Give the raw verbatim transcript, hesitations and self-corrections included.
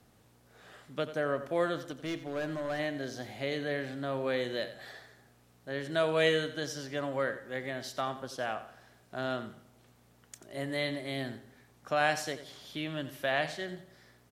But the report of the people in the land is, hey, there's no way that, there's no way that this is going to work. They're going to stomp us out. Um, and then in classic human fashion,